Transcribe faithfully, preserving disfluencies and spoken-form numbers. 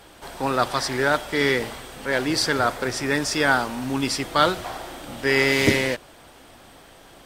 con la facilidad que realice la presidencia municipal de